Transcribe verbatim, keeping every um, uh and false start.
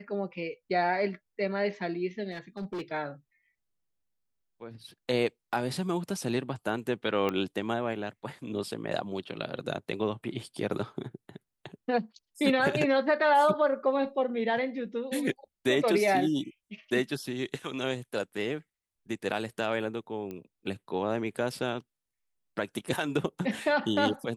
como que ya el tema de salir se me hace complicado. Pues eh, a veces me gusta salir bastante, pero el tema de bailar, pues no se me da mucho, la verdad. Tengo dos pies izquierdos. Y no, y no se te ha dado por, como es por mirar en YouTube un De hecho, tutorial. sí, de hecho, sí, una vez traté, literal, estaba bailando con la escoba de mi casa, practicando, y pues